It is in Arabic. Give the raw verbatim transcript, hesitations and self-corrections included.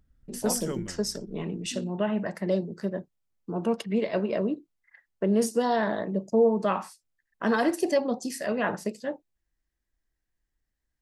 يتفصل يتفصل يعني مش الموضوع هيبقى كلام وكده. موضوع كبير قوي قوي بالنسبة لقوة وضعف. أنا قريت كتاب لطيف قوي على فكرة،